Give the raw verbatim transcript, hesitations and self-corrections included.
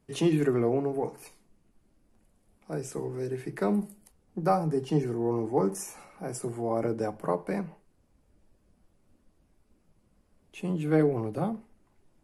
cinci virgulă unu volți. Hai să o verificăm. Da, de cinci virgulă unu volți. Hai să vă arăt de aproape. cinci V unu, da?